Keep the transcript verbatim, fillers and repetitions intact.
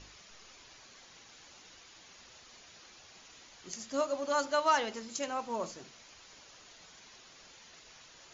Если строго буду разговаривать, отвечай на вопросы.